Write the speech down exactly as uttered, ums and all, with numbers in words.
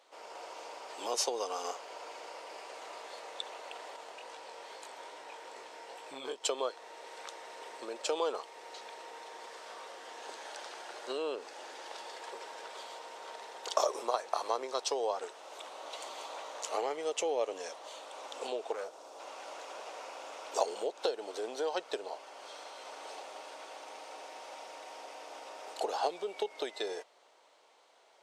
うまそうだな。めっちゃうまい、めっちゃうまいな。うん、あ、うまい。甘みが超ある、甘みが超あるね。もうこれ、あ、思ったよりも全然入ってるな。これ半分取っといて